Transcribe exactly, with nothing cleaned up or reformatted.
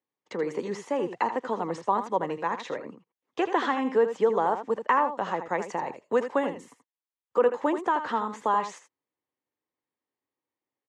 Teresa, use safe, ethical, and responsible manufacturing. Get the high-end goods you'll love without the high price tag with Quince. Go to quince dot com slash